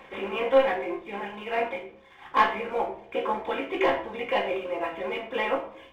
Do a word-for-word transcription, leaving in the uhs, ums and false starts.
Seguimiento en atención al migrante, afirmó que con políticas públicas de generación de empleo